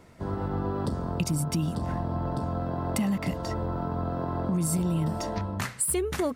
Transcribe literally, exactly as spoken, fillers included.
It is deep, delicate, resilient. Simple